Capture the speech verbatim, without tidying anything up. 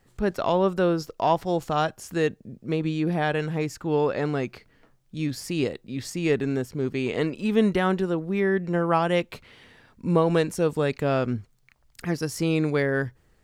puts all of those awful thoughts that maybe you had in high school, and like you see it, you see it in this movie, and even down to the weird neurotic moments of like, um, there's a scene where